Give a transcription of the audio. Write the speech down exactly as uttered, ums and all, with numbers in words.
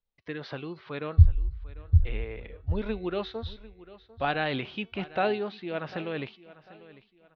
Ministerio de Salud fueron eh, muy rigurosos para elegir qué estadios iban a ser los elegidos.